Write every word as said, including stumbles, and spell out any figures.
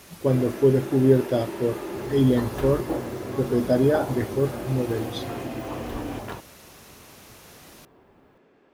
cuando fue descubierta por Eileen Ford, propietaria de Ford Models.